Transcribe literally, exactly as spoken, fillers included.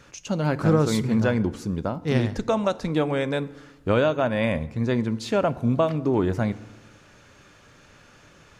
추천을 할 가능성이 그렇습니다. 굉장히 높습니다. 예. 이 특검 같은 경우에는 여야 간에 굉장히 좀 치열한 공방도 예상이